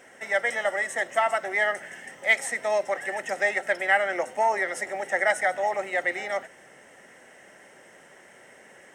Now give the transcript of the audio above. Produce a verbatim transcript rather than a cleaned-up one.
Yapel y la provincia del Chuapa tuvieron éxito porque muchos de ellos terminaron en los podios, así que muchas gracias a todos los illapelinos.